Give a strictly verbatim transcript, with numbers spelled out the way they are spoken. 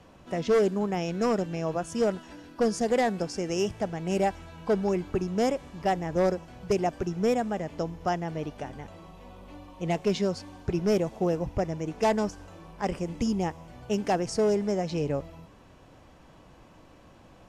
Estalló en una enorme ovación, consagrándose de esta manera como el primer ganador de la primera maratón panamericana. En aquellos primeros Juegos Panamericanos, Argentina encabezó el medallero.